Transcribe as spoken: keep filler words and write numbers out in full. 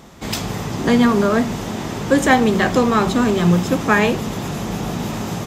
Đây nha mọi người, bức tranh mình đã tô màu cho hình ảnh một chiếc váy.